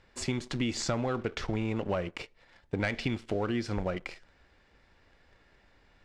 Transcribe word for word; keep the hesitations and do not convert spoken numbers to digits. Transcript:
seems to be somewhere between like the nineteen forties and like